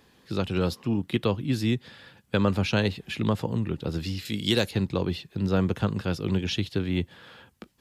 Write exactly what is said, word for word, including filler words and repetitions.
gesagt hätte, das du, geht doch easy, wäre man wahrscheinlich schlimmer verunglückt. Also wie, wie jeder kennt, glaube ich, in seinem Bekanntenkreis irgendeine Geschichte, wie